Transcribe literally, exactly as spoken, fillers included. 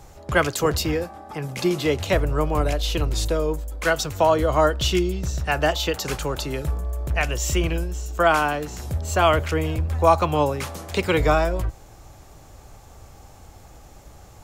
Grab a tortilla and D J Kevin Romar that shit on the stove. Grab some Follow Your Heart cheese, add that shit to the tortilla. Add the Cenas, fries, sour cream, guacamole, pico de gallo.